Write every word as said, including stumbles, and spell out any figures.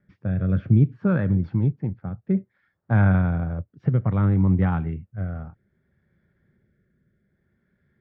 era la Smith, Emily Smith, infatti, uh, sempre parlando dei mondiali, uh,